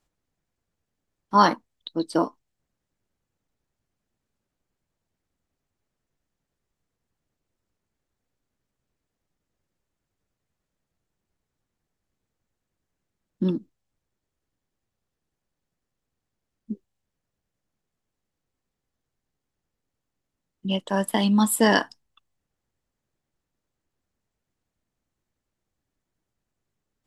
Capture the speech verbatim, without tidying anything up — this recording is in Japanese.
はい。どうぞ。うん。ありがとうございます。